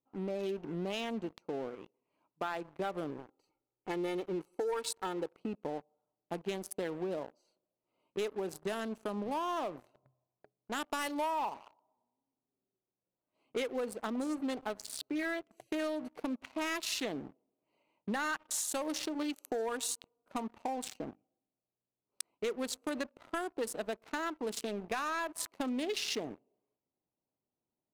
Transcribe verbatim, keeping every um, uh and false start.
made mandatory by government and then enforced on the people against their wills. It was done from love, not by law. It was a movement of spirit-filled compassion, not socially forced compulsion. It was for the purpose of accomplishing God's commission